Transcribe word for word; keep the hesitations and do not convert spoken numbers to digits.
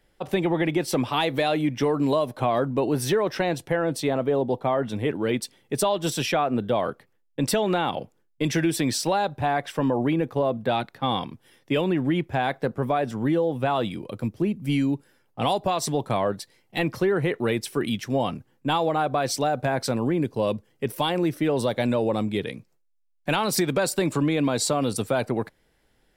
I'm thinking we're going to get some high-value Jordan Love card, but with zero transparency on available cards and hit rates, it's all just a shot in the dark. Until now, introducing Slab Packs from arena club dot com, the only repack that provides real value, a complete view on all possible cards, and clear hit rates for each one. Now when I buy Slab Packs on Arena Club, it finally feels like I know what I'm getting. And honestly, the best thing for me and my son is the fact that we're